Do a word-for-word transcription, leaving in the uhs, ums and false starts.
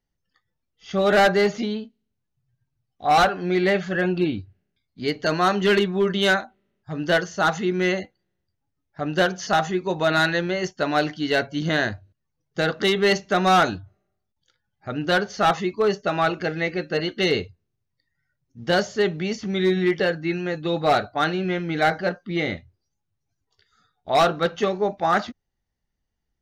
शोरादेसी और मिले फिरंगी, ये तमाम जड़ी बूटियां हमदर्द साफ़ी में हमदर्द साफ़ी को बनाने में इस्तेमाल की जाती हैं। तरकीब इस्तेमाल। हमदर्द साफ़ी को इस्तेमाल करने के तरीके: दस से बीस मिलीलीटर दिन में दो बार पानी में मिलाकर पिएं और बच्चों को पाँच